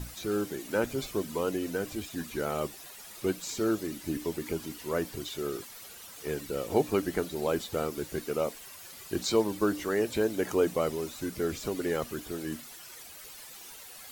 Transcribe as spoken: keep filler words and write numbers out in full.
serving, not just for money, not just your job, but serving people because it's right to serve. And uh, hopefully it becomes a lifestyle and they pick it up. At Silver Birch Ranch and Nicolay Bible Institute, there are so many opportunities